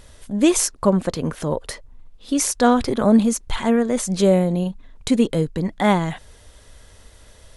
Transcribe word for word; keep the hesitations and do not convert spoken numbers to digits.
This comforting thought, he started on his perilous journey to the open air.